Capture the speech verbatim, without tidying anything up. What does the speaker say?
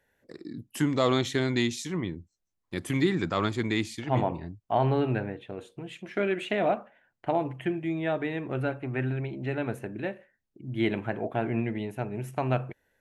Tüm davranışlarını değiştirir miydin? Ya tüm değil de davranışlarını değiştirir miydin Tamam. yani? Anladım demeye çalıştın. Şimdi şöyle bir şey var. Tamam, bütün dünya benim özellikle verilerimi incelemese bile diyelim, hadi o kadar ünlü bir insan değilim. Standart